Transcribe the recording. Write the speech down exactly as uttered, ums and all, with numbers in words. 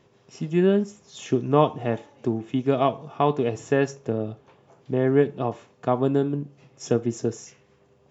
citizens should not have to figure out how to access the myriad of government services